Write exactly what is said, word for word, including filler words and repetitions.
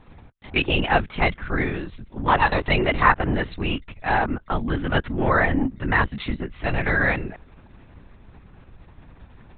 Speaking of Ted Cruz, one other thing that happened this week, um, Elizabeth Warren, the Massachusetts senator and